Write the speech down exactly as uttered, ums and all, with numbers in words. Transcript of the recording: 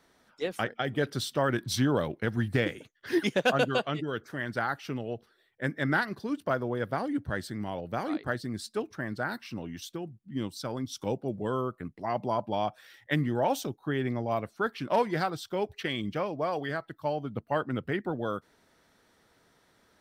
different. I, I get to start at zero every day yeah. under under a transactional, and and that includes, by the way, a value pricing model. Value right. pricing is still transactional. You're still, you know, selling scope of work and blah blah blah, and you're also creating a lot of friction. Oh, you had a scope change. Oh, well, we have to call the Department of Paperwork.